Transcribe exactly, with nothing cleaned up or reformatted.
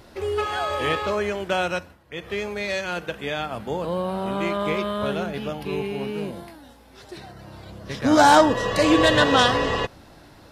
Ito yung darat, ito yung may uh, iaabot. Oh, hindi Kate pala, hindi ibang Kate. Grupo to. Wow! Kayo na naman!